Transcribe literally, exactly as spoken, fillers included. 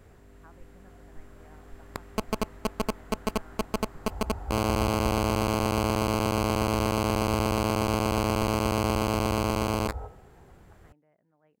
how they came up with an idea of the behind it in the late